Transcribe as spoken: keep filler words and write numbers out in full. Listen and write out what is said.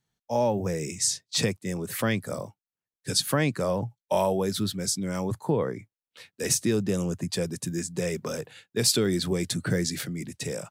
always checked in with Franco because Franco always was messing around with Corey. They're still dealing with each other to this day, but their story is way too crazy for me to tell.